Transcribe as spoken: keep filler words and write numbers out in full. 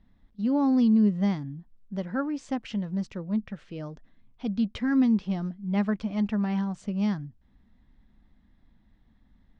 You only knew then that her reception of Mister Winterfield had determined him never to enter my house again.